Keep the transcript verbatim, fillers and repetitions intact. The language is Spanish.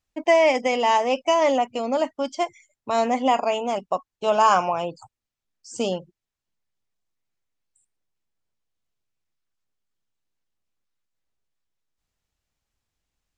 de, de la década en la que uno la escuche, Madonna es la reina del pop. Yo la amo a ella. Sí.